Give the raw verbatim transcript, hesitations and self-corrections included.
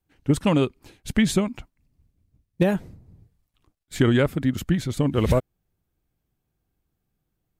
Du skriver ned, spis sundt. Ja. Siger du ja, fordi du spiser sundt, eller bare?